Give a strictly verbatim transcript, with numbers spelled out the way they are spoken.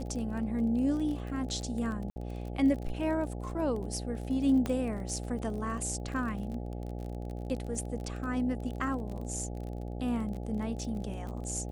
feasting on her newly hatched young, and the pair of crows were feeding theirs for the last time. It was the time of the owls and the nightingales.